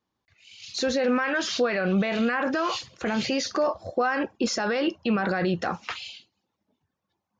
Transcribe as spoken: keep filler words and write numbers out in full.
Sus hermanos fueron Bernardo, Francisco, Juan, Isabel y Margarita.